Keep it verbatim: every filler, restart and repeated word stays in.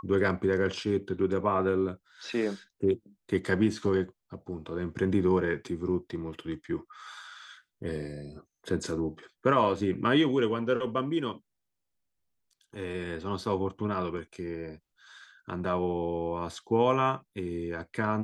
due campi da calcetto e due da padel, sì. che, che capisco che appunto da imprenditore ti frutti molto di più, eh, senza dubbio. Però sì, ma io pure quando ero bambino eh, sono stato fortunato perché andavo a scuola e accanto